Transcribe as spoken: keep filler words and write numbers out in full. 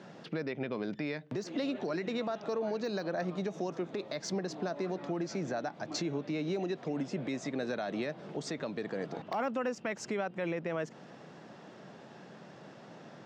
Display देखने को मिलती है। डिस्प्ले की क्वालिटी की बात करूं, मुझे लग रहा है कि जो फोर फिफ्टी एक्स में डिस्प्ले आती है वो थोड़ी सी ज़्यादा अच्छी होती है। ये मुझे थोड़ी सी बेसिक नज़र आ रही है उससे कंपेयर करें तो। और अब थोड़े स्पेक्स की बात कर लेते हैं।